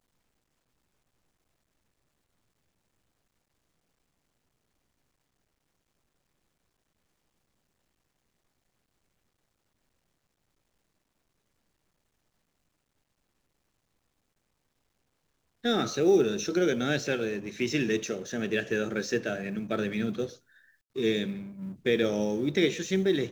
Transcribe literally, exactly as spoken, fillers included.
No, seguro. Yo creo que no debe ser eh, difícil. De hecho, ya me tiraste dos recetas en un par de minutos. Eh, pero viste que yo siempre les